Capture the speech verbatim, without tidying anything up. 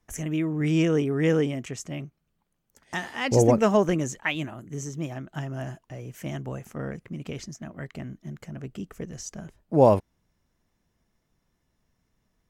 It's going to be really, really interesting. I, I just well, think what, the whole thing is, I, you know, this is me. I'm I'm a, a fanboy for Communications Network and, and kind of a geek for this stuff. Well,